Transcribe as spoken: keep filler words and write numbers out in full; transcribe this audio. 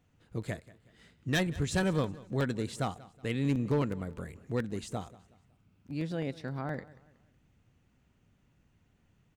Okay. ninety percent of them, where did they stop? They didn't even go into my brain. Where did they stop? Usually it's your heart.